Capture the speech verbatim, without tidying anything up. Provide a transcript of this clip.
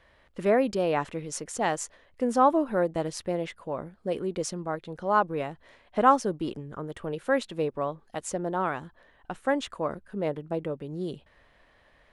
The very day after his success, Gonzalvo heard that a Spanish corps, lately disembarked in Calabria, had also beaten on the twenty-first of April at Seminara, a French corps commanded by d'Aubigny.